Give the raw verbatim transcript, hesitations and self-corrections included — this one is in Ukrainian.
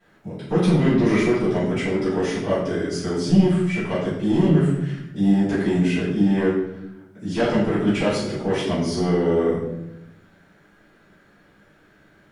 От. Потім ми дуже швидко там почали також шукати селзів, шукати пі емів і таке інше. І я там переключався також там з